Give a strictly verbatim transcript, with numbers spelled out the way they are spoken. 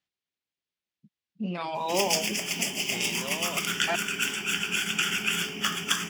No. Que no.